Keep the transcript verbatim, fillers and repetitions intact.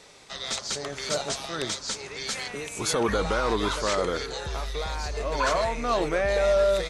Saying sucker free. What's up with that battle this Friday? Oh, I don't know, man. Uh,